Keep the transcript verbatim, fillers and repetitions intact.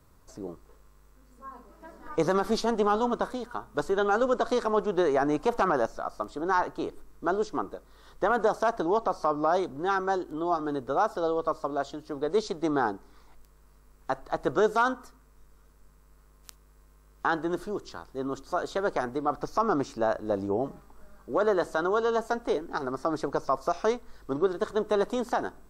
إذا ما فيش عندي معلومة دقيقة، بس إذا المعلومة دقيقة موجودة يعني كيف تعمل أصلا؟ مش بنعرف كيف، مالوش منطق. تمام دراسات الووتر سبلاي بنعمل نوع من الدراسة للووتر سبلاي عشان نشوف قديش الديماند at present and in the future، لأنه الشبكة عندي ما بتتصممش لليوم ولا لسنة ولا لسنتين. احنا مثلا شبكة صرف صحي بنقول تخدم ثلاثين سنة.